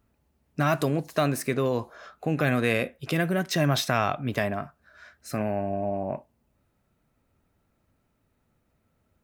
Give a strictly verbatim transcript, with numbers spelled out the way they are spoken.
なと思ってたんですけど、今回ので行けなくなっちゃいました、みたいな。その、